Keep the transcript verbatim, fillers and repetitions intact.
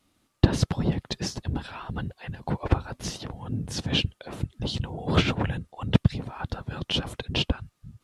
Das Projekt ist im Rahmen einer Kooperation zwischen öffentlichen Hochschulen und privater Wirtschaft entstanden.